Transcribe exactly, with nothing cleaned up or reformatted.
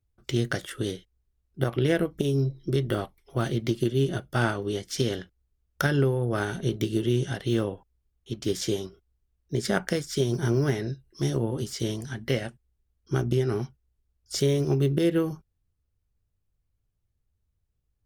tye ka cwer, dok lyeto piny bino dok wa i digri apar wi acel ka luwo wa i digri aryo i dyeceng. Ni cakke ceng angwen me o i ceng adek ma bino, ceng obibedo